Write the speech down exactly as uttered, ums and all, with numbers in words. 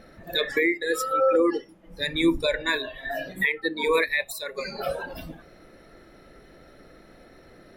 The build does include the new kernel and the newer app server.